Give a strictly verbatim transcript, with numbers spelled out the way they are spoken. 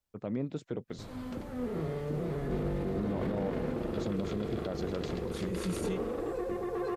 tratamientos, pero pues no, no, pues, no son eficaces al cien por Sí, ciento. sí, sí.